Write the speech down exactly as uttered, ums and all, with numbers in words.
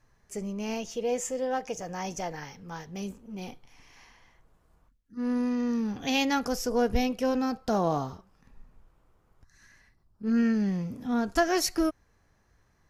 別にね、比例するわけじゃないじゃない。まあ、め、ね。うーん、えー、なんかすごい勉強になったわ。うん。あ、たかしくん